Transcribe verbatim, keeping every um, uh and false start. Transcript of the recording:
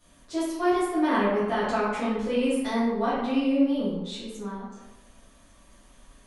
Just what is the matter with that doctrine, please, and what do you mean?" She smiled.